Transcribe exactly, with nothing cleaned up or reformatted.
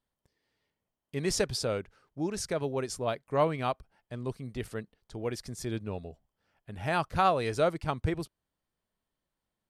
In this episode, we'll discover what it's like growing up and looking different to what is considered normal, and how Carly has overcome people's